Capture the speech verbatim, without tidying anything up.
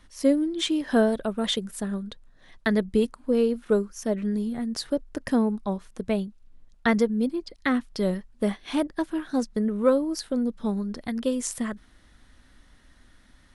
Soon she heard a rushing sound, and a big wave rose suddenly and swept the comb off the bank. And a minute after, the head of her husband rose from the pond and gazed sad